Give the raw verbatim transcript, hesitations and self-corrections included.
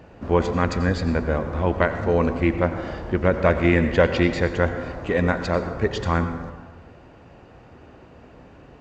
Was ninety minutes, and the, the whole back four and the keeper, people like Dougie and Judgy, et cetera, getting that pitch time.